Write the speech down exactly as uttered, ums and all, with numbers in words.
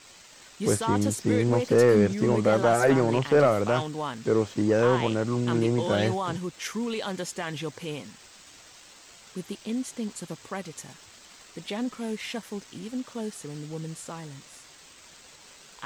Pues sí, sí, no sé, ver si contrata a alguien o no sé, la verdad. Pero sí, ya debo ponerle un límite a esto. With the instincts of a predator, the Jankro shuffled even closer in the woman's silence.